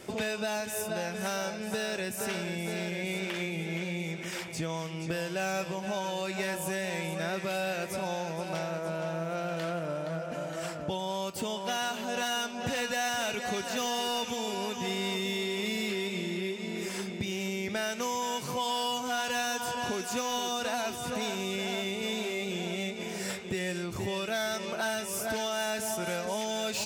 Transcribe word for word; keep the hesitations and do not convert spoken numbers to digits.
به وصل هم برسیم، جان به لبهای زینبت آمد. با تو قهرم پدر کجا بودی، بی من و خواهرت کجا رفتی، دل خورم از تو عصر عاشق